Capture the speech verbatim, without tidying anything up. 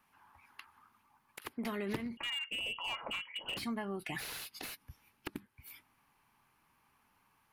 Dans le même temps, il écrit une publication d'avocat.